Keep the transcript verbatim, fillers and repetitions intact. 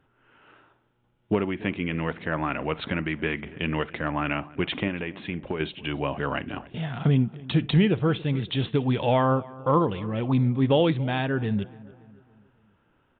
What are we thinking in North Carolina? What's going to be big in North Carolina? Which candidates seem poised to do well here right now? Yeah, I mean, to, to me, the first thing is just that we are early, right? We, we've always mattered in the